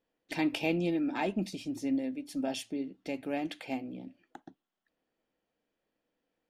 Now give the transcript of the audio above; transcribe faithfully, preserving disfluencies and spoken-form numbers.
Kein Canyon im eigentlichen Sinne, wie zum Beispiel der Grand Canyon.